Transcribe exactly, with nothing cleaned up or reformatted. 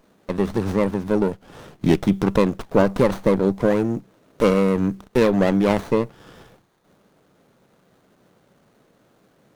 de reserva de valor. E aqui, portanto, qualquer stablecoin é, é uma ameaça